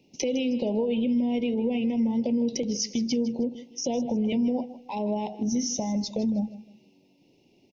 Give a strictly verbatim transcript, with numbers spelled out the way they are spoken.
Minisiteri y'Ingabo, iy'Imari, Ububanyi n'Amahanga n'Ubutegetsi bw'Igihugu zagumyemo abazisanzwemo.